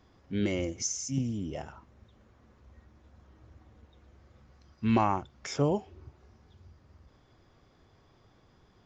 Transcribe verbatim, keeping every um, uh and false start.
Mesia. Mahlo